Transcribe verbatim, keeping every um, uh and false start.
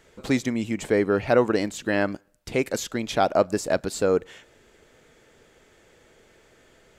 Please do me a huge favor. Head over to Instagram. Take a screenshot of this episode.